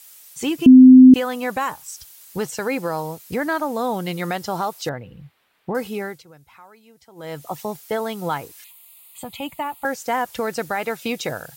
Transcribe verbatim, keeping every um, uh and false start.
so you can keep feeling your best. With Cerebral, you're not alone in your mental health journey. We're here to empower you to live a fulfilling life. So take that first step towards a brighter future.